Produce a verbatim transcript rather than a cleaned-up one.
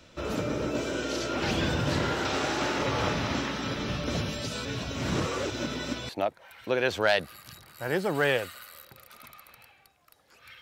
Snook, look at this red. That is a red.